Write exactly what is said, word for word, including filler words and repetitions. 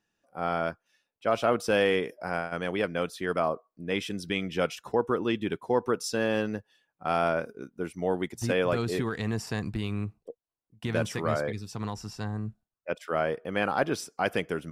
Uh, Josh, I would say, uh, man, we have notes here about nations being judged corporately due to corporate sin. Uh, there's more we could say. The, like those it, who are innocent being given sickness right. because of someone else's sin. That's right. And man, I just, I think there's